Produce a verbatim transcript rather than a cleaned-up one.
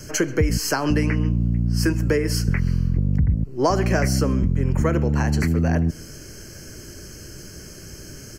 electric bass sounding synth bass. Logic has some incredible patches for that.